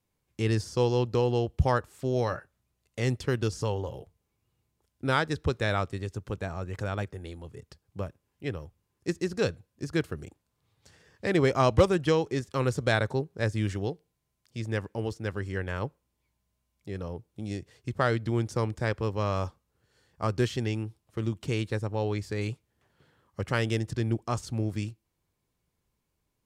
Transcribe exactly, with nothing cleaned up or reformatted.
It is Solo Dolo Part four. Enter the Solo. Now, I just put that out there just to put that out there because I like the name of it. But, you know, it's, it's good. It's good for me. Anyway, uh, Brother Joe is on a sabbatical, as usual. He's never, almost never here now. You know, he, he's probably doing some type of uh, auditioning for Luke Cage, as I've always say. Or trying to get into the new Us movie.